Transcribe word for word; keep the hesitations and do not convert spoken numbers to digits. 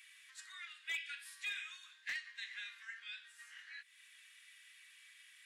Squirrels make good stew, and they have for months.